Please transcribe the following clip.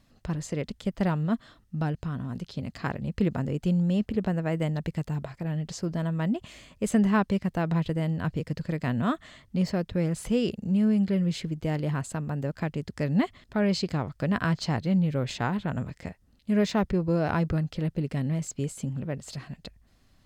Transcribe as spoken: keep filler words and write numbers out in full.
පරිසරයට කෙතරම්ම බලපානවාද කියන කාරණේ පිළිබඳව. ඉතින් මේ පිළිබඳවයි දැන් අපි කතා බහ කරන්නට සූදානම් වන්නේ. ඒ සඳහා අපේ කතා බහට දැන් අපි එකතු කරගන්නවා New South Wales New England විශ්වවිද්‍යාලය හා සම්බන්ධව කටයුතු කරන පර්යේෂිකාවක් වන ආචාර්ය නිරෝෂා රණවක. නිරෝෂා අපි ඔබ අයිබෝන් කියලා පිළිගන්නවා S B S සිංහල වැඩසටහනට.